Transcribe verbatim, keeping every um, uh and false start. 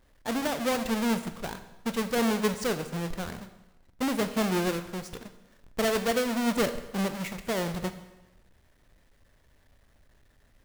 I do not want to lose the craft, which has done me good service in your time. It is a handy little coaster, but I would rather lose it than that you should fall into the